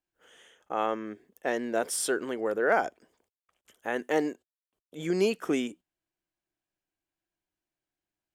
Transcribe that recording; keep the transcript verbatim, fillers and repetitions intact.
Um, and that's certainly where they're at. And and uniquely,